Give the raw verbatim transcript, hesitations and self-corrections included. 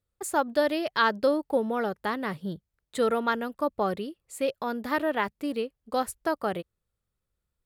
ଶବ୍ଦରେ ଆଦୌ କୋମଳତା ନାହିଁ, ଚୋରମାନଙ୍କ ପରି ସେ ଅନ୍ଧାର ରାତିରେ ଗସ୍ତ କରେ ।